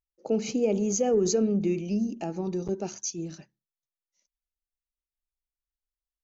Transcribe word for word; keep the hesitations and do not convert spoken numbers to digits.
Confie Alisa aux hommes de Lee avant de repartir.